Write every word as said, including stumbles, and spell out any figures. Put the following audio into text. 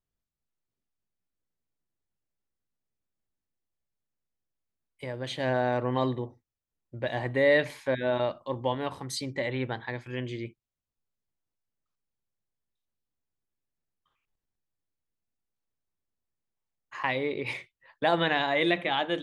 يا باشا رونالدو بأهداف آه، أربعمائة وخمسين تقريبا، حاجة في الرينج دي. حقيقي. لا، ما انا قايل لك عدد